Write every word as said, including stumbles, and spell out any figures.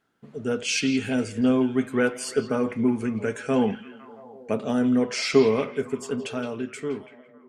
that she has no regrets about moving back home, but I'm not sure if it's entirely true.